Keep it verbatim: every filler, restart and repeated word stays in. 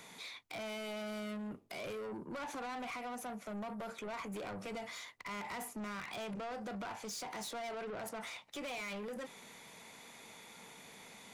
آم، آه، واقفة بعمل حاجة مثلا في المطبخ لوحدي او كده، آه، اسمع، آه، بوضب بقى في الشقة شوية برضو اسمع كده، يعني لازم